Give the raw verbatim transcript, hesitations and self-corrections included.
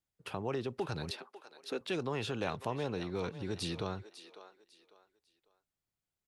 传播力就不可能强，所以这个东西是两方面的一个一个极端。